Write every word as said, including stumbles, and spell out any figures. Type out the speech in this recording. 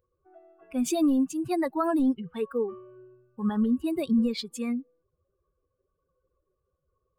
感谢您今天的光临与惠顾，我们明天的营业时间